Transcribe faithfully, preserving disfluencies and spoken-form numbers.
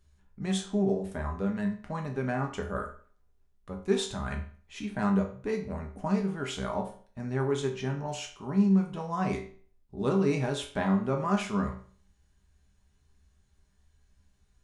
Miss Hoole found them and pointed them out to her. But this time she found a big one quite of herself, and there was a general scream of delight. "Lily has found a mushroom!"